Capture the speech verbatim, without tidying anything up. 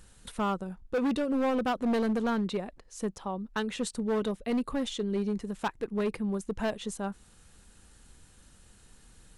"Father, but we don't know all about the mill and the land yet," said Tom, anxious to ward off any question leading to the fact that Wakem was the purchaser.